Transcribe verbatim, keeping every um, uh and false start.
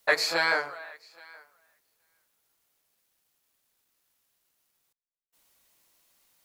Action.